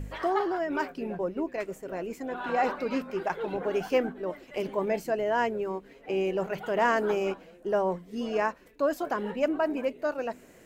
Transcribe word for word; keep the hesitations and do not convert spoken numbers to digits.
Todo lo demás que involucra que se realicen actividades turísticas, como por ejemplo el comercio aledaño, eh, los restaurantes, los guías, todo eso también van directo a relacionar